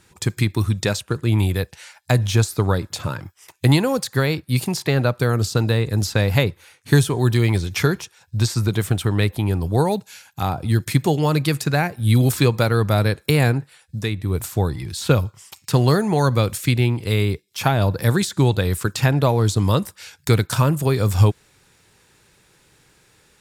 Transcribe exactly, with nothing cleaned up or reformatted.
to people who desperately need it at just the right time. And you know what's great? You can stand up there on a Sunday and say, hey, here's what we're doing as a church. This is the difference we're making in the world. Uh, your people want to give to that. You will feel better about it, and they do it for you. So to learn more about feeding a child every school day for ten dollars a month, go to convoy of hope.